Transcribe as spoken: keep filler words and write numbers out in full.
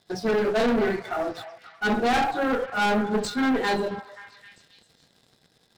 Ontario Veterinary College. Um, after um, return as a